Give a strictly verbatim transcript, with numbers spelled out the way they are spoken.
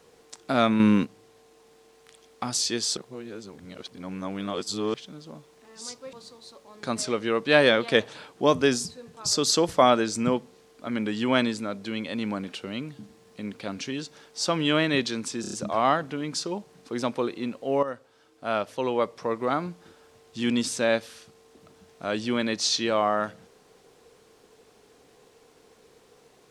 Um, Asia's nominalization as well. Council of Europe. Yeah, yeah. Okay. Well, there's so so far there's no. I mean, the U N is not doing any monitoring in countries. Some U N agencies are doing so. For example, in our uh, follow-up program, UNICEF, uh, U N H C R,